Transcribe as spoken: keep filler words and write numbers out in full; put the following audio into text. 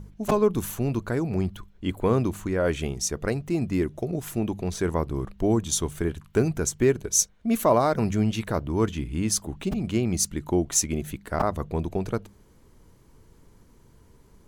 O valor do fundo caiu muito, e quando fui à agência para entender como o fundo conservador pôde sofrer tantas perdas, me falaram de um indicador de risco que ninguém me explicou o que significava quando contratei.